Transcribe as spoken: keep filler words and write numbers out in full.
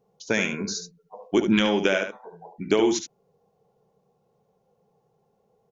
things would know that those